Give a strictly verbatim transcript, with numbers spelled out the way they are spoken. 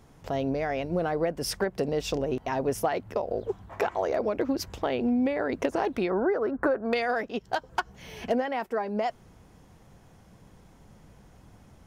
playing Mary. And when I read the script initially, I was like, oh, golly, I wonder who's playing Mary, because I'd be a really good Mary. And then after I met